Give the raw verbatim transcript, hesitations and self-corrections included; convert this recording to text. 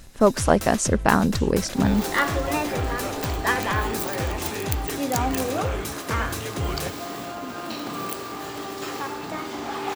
folks like us are bound to waste money.